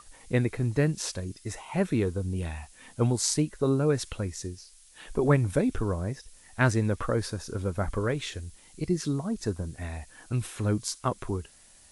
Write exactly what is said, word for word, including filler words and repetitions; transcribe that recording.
in the condensed state is heavier than the air and will seek the lowest places, but when vaporized, as in the process of evaporation, it is lighter than air and floats upward.